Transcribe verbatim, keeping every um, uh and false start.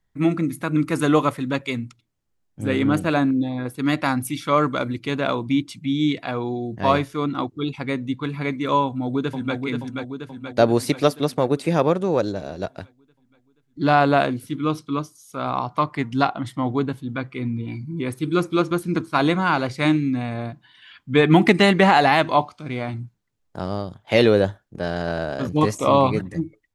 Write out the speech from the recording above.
ممكن تستخدم كذا لغة في الباك اند، زي امم. مثلا سمعت عن سي شارب قبل كده، او بي اتش بي، او ايوه. بايثون، او كل الحاجات دي كل الحاجات دي اه موجودة في الباك اند. طب وسي بلس بلس موجود فيها برضو ولا لا؟ لا لا، السي بلس بلس اعتقد لا، مش موجودة في الباك اند. يعني هي سي بلس بلس بس انت بتتعلمها علشان آه، ب- ممكن تعمل بيها العاب اكتر يعني. اه حلو، ده ده بالظبط انترستنج اه. جدا.